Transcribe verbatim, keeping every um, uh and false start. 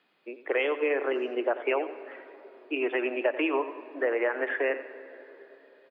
Creo que reivindicación y reivindicativo deberían de ser